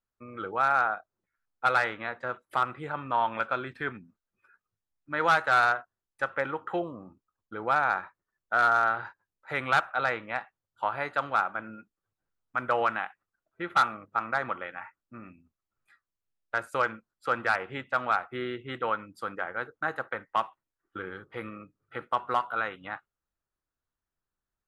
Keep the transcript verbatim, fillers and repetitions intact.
หรือว่าอะไรอย่างเงี้ยจะฟังที่ทำนองแล้วก็ริทึมไม่ว่าจะจะเป็นลูกทุ่งหรือว่าเอ่อเพลงแรปอะไรอย่างเงี้ยขอให้จังหวะมันมันโดนอ่ะที่ฟังฟังได้หมดเลยนะอืมแต่ส่วนส่วนใหญ่ที่จังหวะที่ที่โดนส่วนใหญ่ก็น่าจะเป็นป๊อปหรือเพลงเพลงป๊อปล็อกอะไรอย่างเงี้ย